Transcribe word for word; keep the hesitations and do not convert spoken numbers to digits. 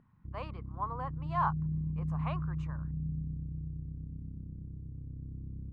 They didn't want to let me up. It's a handkercher.